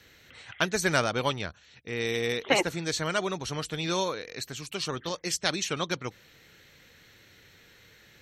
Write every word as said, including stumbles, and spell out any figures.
Antes de nada, Begoña, eh, sí. este fin de semana, bueno, pues hemos tenido este susto y sobre todo este aviso, ¿no?, que preocupa.